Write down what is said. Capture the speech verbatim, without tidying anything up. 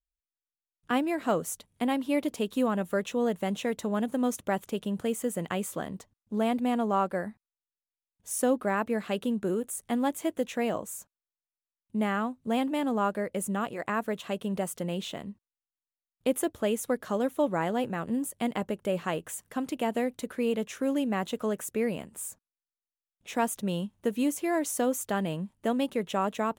I'm your host, and I'm here to take you on a virtual adventure to one of the most breathtaking places in Iceland, Landmannalaugar. So grab your hiking boots and let's hit the trails. Now, Landmannalaugar is not your average hiking destination. It's a place where colorful Rhyolite Mountains and epic day hikes come together to create a truly magical experience. Trust me, the views here are so stunning, they'll make your jaw drop